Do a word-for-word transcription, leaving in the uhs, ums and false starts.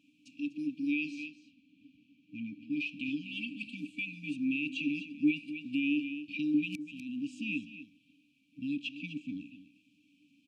Up your breath, and you push down on it with your fingers, matching it with the carbon inside of the seal. Watch carefully.